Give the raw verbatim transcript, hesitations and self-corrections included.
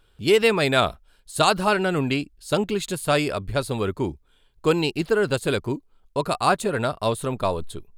ఏదేమైనా, సాధారణ నుండి సంక్లిష్ట స్థాయి అభ్యాసం వరకు కొన్ని ఇతర దశలకు ఒక ఆచరణ అవసరం కావచ్చు.